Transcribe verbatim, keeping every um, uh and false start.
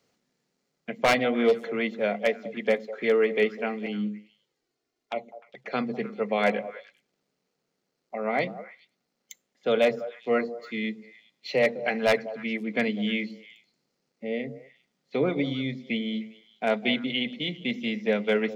And finally, we will create a H T T P GET query based on the a competent provider. All right. So let's first to check Analytics D B we're going to use. Okay. So we will use the uh, V B A P. This is a very